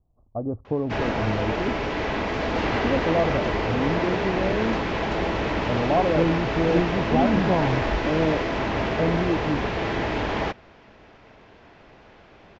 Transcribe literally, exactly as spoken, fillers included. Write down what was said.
I guess, quote unquote, naked. I feel like a lot of that pain goes away, and a lot of that you feel right and, and you, you